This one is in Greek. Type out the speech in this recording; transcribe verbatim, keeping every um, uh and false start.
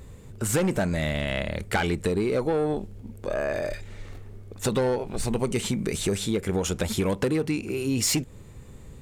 δεν ήταν καλύτερη. Εγώ ε, θα, το, θα το πω και όχι, όχι ακριβώς ότι ήταν χειρότερη, ότι η City